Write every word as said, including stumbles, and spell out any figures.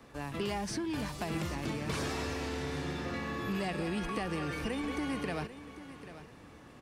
La Azul y las Paritarias. La revista del Frente de Trabajo.